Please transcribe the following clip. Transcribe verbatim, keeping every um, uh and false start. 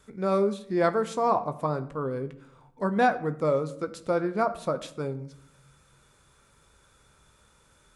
knows he ever saw a fine parade, or met with those that studied up such things.